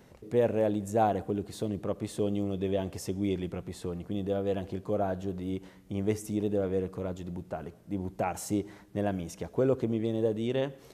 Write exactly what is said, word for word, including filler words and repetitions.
Per realizzare quello che sono i propri sogni uno deve anche seguirli i propri sogni, quindi deve avere anche il coraggio di investire, deve avere il coraggio di, buttarli, di buttarsi nella mischia. Quello che mi viene da dire